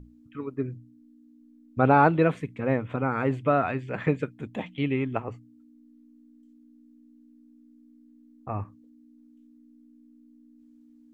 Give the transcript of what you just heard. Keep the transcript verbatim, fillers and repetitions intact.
قلت له مدير. ما انا عندي نفس الكلام، فانا عايز بقى عايز عايزك تحكي لي ايه اللي حصل. اه.